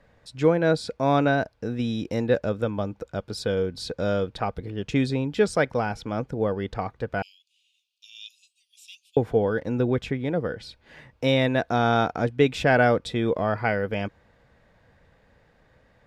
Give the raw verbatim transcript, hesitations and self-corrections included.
Join us on uh, the end of the month episodes of Topic of Your Choosing, just like last month, where we talked about for in the Witcher universe. And uh, a big shout out to our Hierophant